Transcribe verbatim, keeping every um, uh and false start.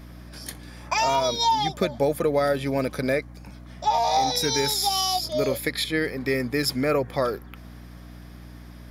Um, you put both of the wires you want to connect into this little fixture, and then this metal part